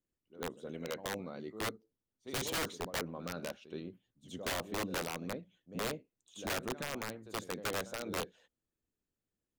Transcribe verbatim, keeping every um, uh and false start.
Là, vous allez me répondre à l'écoute, c'est sûr que c'est pas le moment d'acheter du Caulfield le lendemain, mais tu la veux quand même. C'est intéressant de...